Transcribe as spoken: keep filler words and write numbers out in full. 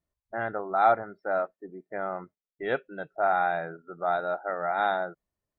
and allowed himself to become hypnotized by the horizon.